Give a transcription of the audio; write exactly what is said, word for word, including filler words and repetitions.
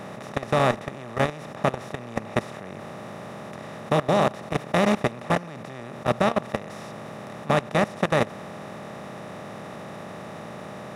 desire to erase Palestinian history. But what, if anything, can we do about this? My guest today